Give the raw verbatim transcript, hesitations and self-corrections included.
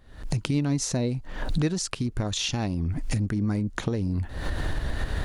Again I say, let us keep our shame and be made clean.